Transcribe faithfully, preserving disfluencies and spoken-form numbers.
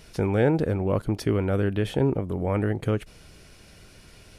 And Lind, and welcome to another edition of the Wandering Coach.